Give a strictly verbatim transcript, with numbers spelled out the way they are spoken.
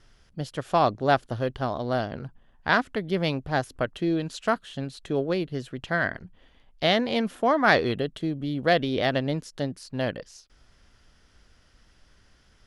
Mister Fogg left the hotel alone, after giving Passepartout instructions to await his return, and inform Iouda to be ready at an instant's notice.